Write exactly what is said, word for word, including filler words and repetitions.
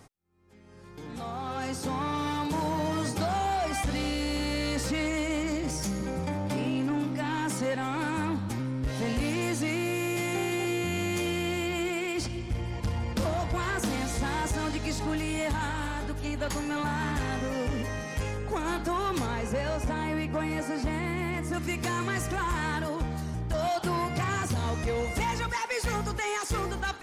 Nós somos dois tristes que nunca serão felizes. Tô com a sensação de que escolhi errado quem tá do meu lado. Quanto mais eu saio e conheço gente, isso fica mais claro. Todo casal que eu vejo bebe junto, tem assunto, tá